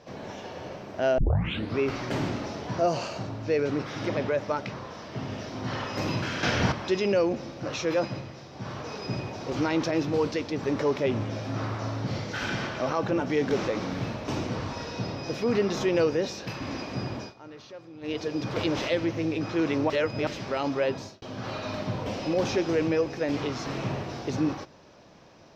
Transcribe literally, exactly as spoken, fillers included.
Uh, oh, bear with me, get my breath back. Did you know that sugar is nine times more addictive than cocaine? Well, how can that be a good thing? The food industry know this, and they're shoveling it into pretty much everything, including dairy, brown breads. More sugar in milk then is, is